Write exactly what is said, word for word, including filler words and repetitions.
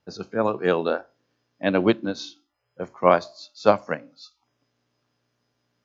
as a fellow elder and a witness of Christ's sufferings.